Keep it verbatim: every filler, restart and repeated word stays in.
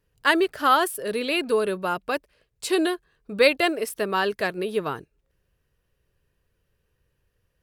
امہِ خاص رِلے دورٕ باپتھ چھِنہٕ بیٹن استعمال کرنہٕ یِوان۔